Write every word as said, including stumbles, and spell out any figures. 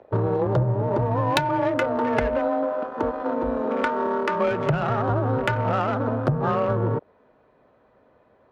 बजा